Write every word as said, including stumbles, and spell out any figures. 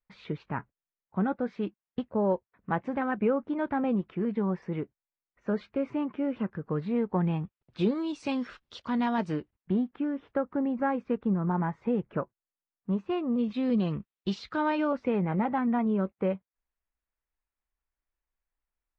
シュした。この年以降、松田は病気のために休場する。そしてせんきゅうひゃくごじゅうごねん、順位戦復帰かなわず、ビー 級一組在籍のまま逝去。にせんにじゅうねん、石川陽生七段らによって、